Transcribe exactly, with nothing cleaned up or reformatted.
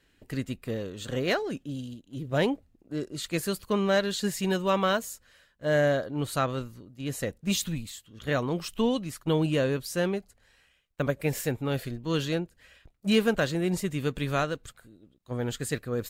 critica Israel e, e bem, esqueceu-se de condenar a chacina do Hamas uh, no sábado, dia sete. Disto isto, Israel não gostou, disse que não ia ao Web Summit, também quem se sente não é filho de boa gente, e a vantagem da iniciativa privada, porque convém não esquecer que a Web